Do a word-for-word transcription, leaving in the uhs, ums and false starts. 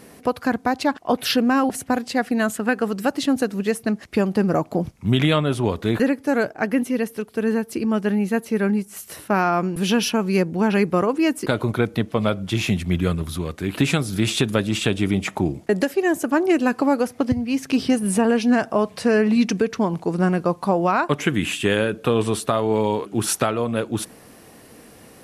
Podkarpacia otrzymały wsparcia finansowego w dwa tysiące dwudziestym piątym roku. Miliony złotych. Dyrektor Agencji Restrukturyzacji i Modernizacji Rolnictwa w Rzeszowie Błażej Borowiec. A konkretnie ponad dziesięć milionów złotych. tysiąc dwieście dwadzieścia dziewięć kół. Dofinansowanie dla koła gospodyń wiejskich jest zależne od liczby członków danego koła. Oczywiście to zostało ustalone